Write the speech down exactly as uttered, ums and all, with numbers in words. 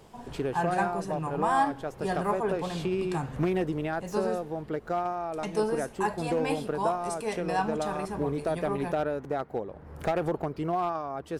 Al blanco es el normal y al rojo le ponen picante. Entonces, entonces aquí en México es que me da mucha risa porque yo creo que care vor continua acest